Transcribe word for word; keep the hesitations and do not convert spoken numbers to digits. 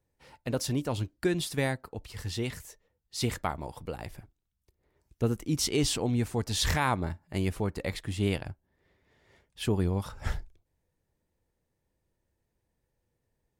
En dat ze niet als een kunstwerk op je gezicht zichtbaar mogen blijven. Dat het iets is om je voor te schamen en je voor te excuseren. Sorry hoor.